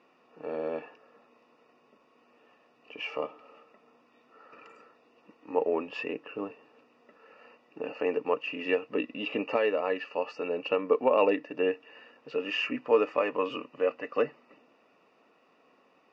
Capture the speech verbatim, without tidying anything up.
uh, just for my own sake really. I find it much easier, but you can tie the eyes first and then trim. But what I like to do is I just sweep all the fibres vertically,